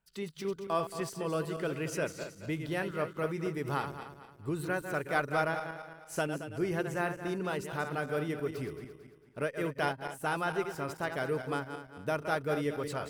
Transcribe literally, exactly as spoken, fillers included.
Institute of seismological research विज्ञान र प्रविधि विभाग, गुजरात सरकारद्वारा सन् दुई हजार तिनमा स्थापना गरिएको थियो र एउटा सामाजिक संस्थाका रूपमा दर्ता गरिएको छ।